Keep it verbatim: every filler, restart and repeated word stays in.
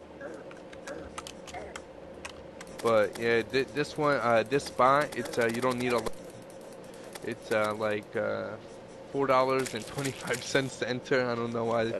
But yeah, th this one, uh, this spot, it's uh, you don't need a. It's uh, like uh, four dollars and twenty-five cents to enter. I don't know why